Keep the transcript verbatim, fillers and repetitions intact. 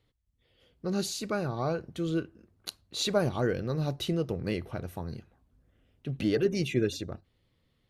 那他西班牙就是西班牙人，那他听得懂那一块的方言吗？就别的地区的西班